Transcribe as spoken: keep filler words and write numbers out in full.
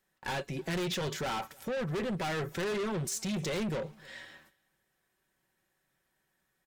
at the N H L Draft, forward ridden by our very own Steve Dangle.